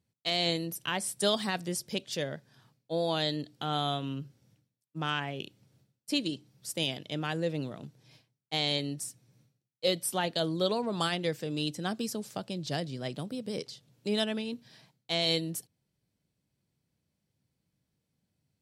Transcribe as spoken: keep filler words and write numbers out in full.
And I still have this picture on um, my T V stand in my living room. And it's like a little reminder for me to not be so fucking judgy. Like, don't be a bitch. You know what I mean? And